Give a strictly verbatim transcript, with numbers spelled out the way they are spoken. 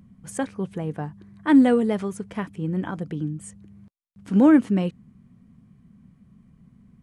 subtle flavour and lower levels of caffeine than other beans. For more information,